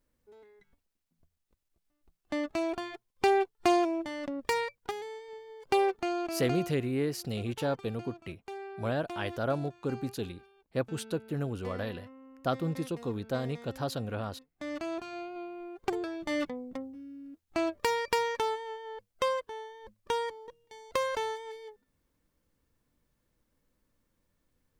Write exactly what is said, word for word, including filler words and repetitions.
सॅमिथेरिये स्नेहिचा पेनकुट्टी, म्हळ्यार आयतारा मोग करपी चली, हें पुस्तक तिणें उजवाडायलें, तातूंत तिचो कविता आनी कथासंग्रह आसा.